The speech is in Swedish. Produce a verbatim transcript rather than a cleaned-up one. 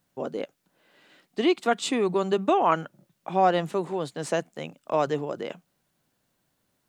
A D. Drygt vart tjugonde barn har en funktionsnedsättning A D H D.